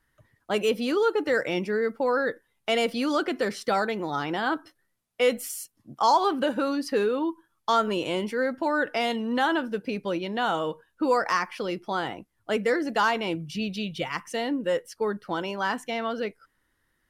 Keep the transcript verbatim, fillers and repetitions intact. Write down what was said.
Like, if you look at their injury report and if you look at their starting lineup, it's all of the who's who on the injury report and none of the people you know who are actually playing. Like, there's a guy named Gigi Jackson that scored twenty last game. I was like,